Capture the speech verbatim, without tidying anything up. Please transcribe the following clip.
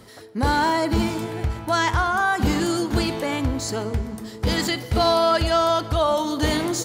My dear, why are you weeping so? Is it for your golden